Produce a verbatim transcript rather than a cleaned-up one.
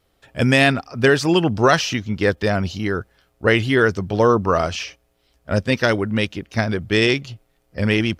And then there's a little brush you can get down here, right here at the blur brush. And I think I would make it kind of big and maybe